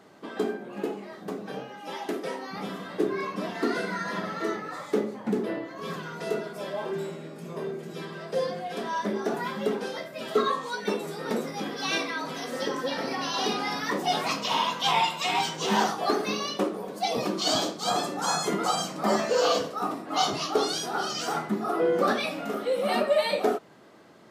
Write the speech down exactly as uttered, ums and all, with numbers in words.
Woman, you hear me?